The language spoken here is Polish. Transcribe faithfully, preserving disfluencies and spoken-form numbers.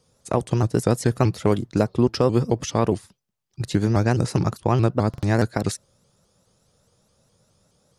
Zautomatyzacja kontroli dla kluczowych obszarów, gdzie wymagane są aktualne badania lekarskie.